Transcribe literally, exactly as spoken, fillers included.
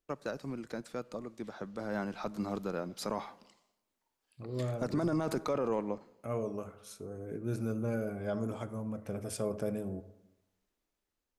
بتاعتهم اللي كانت فيها التألق دي بحبها يعني لحد النهارده يعني بصراحة. هو اتمنى انها تتكرر والله. اه والله، بس بإذن الله يعملوا حاجة هما التلاتة سوا تاني و...